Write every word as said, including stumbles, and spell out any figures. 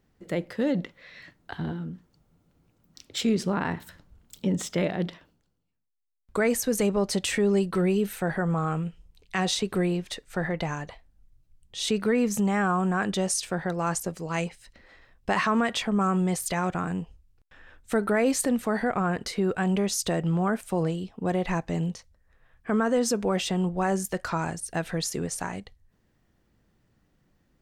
They could um, choose life instead. Grace was able to truly grieve for her mom as she grieved for her dad. She grieves now not just for her loss of life, but how much her mom missed out on. For Grace and for her aunt, who understood more fully what had happened, her mother's abortion was the cause of her suicide.